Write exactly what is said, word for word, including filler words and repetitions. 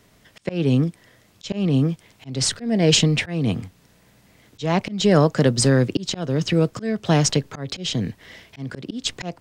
fading, chaining, and discrimination training. Jack and Jill could observe each other through a clear plastic partition and could each peck